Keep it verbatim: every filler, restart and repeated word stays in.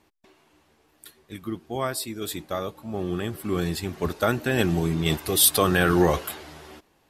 El grupo ha sido citado como una influencia importante en el movimiento stoner rock.